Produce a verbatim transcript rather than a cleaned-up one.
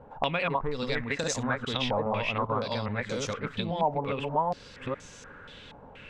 I'll make them appeal again. We said it on Microsoft Show, and I'll do it again on Microsoft Show. If you want one of those,